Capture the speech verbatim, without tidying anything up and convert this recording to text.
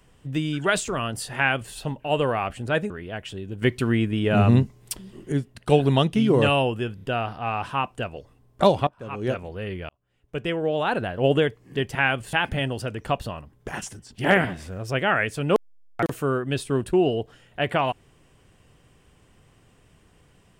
The restaurants have some other options. I think actually the Victory, the um, mm-hmm. Golden Monkey, or no, the, the uh, Hop Devil. Oh, Hop Devil, Hop yeah. Devil. There you go. But they were all out of that. All their their tab tap handles had the cups on them. Bastards. Yes. I was like, all right, so no for Mister O'Toole at Colorado.